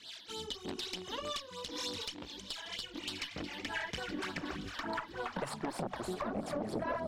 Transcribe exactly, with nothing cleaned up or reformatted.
Exclusive.